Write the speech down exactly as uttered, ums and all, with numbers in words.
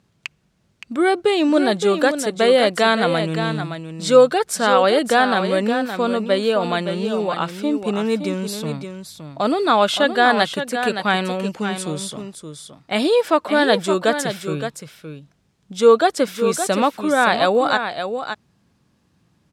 Bere mu na Geogate bɛyɛ Ghana manyoni. Geogate a ɔyɛ Ghana mmaranimfo no bɛyɛ ɔmanyoni wɔ afempini no di nson. Ɔno na ɔhwɛ Ghana keteke kwan no mpuntuo so. Ɛhefa kora na Geogate firi? Geogate firi Semakura a ɛwɔ